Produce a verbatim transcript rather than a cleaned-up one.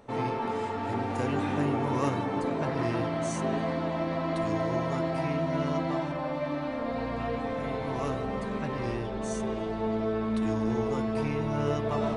انت الحلوة تحس جواك يا بحر، الحلوة تحس جواك يا بحر.